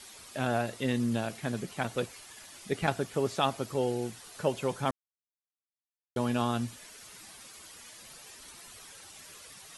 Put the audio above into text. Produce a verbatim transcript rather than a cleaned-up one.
uh, in uh, kind of the Catholic, the Catholic philosophical, cultural conversation going on.